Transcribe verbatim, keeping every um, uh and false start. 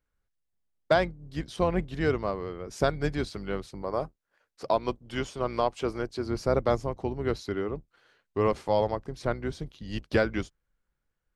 Ben gir- sonra giriyorum abi eve. Sen ne diyorsun biliyor musun bana? Anlat diyorsun hani ne yapacağız ne edeceğiz vesaire. Ben sana kolumu gösteriyorum. Böyle hafif ağlamaktayım. Sen diyorsun ki Yiğit gel diyorsun.